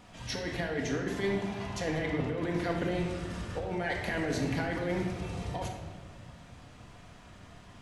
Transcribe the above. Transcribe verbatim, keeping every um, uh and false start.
Troy Carriage Roofing, Ten Hagler Building Company, All Mac Cameras and Cabling, Off